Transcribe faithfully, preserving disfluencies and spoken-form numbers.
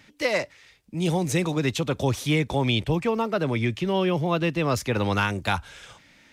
で日本全国でちょっとこう冷え込み、東京なんかでも雪の予報が出てますけれども、なんか